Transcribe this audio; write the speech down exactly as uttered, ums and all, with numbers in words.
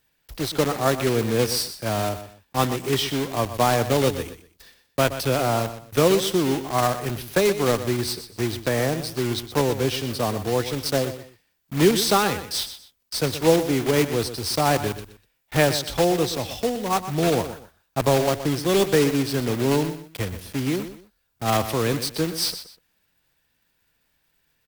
is going to argue in this uh, on the issue of viability. But uh, those who are in favor of these, these bans, these prohibitions on abortion, say new science, since Roe v. Wade was decided, has told us a whole lot more about what these little babies in the womb can feel. Uh, for instance,